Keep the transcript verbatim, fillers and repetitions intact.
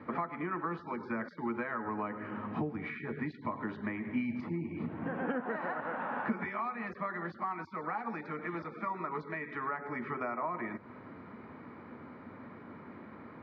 The fucking Universal execs who were there were like, holy shit, these fuckers made E T Because the audience fucking responded so rapidly to it. It was a film that was made directly for that audience.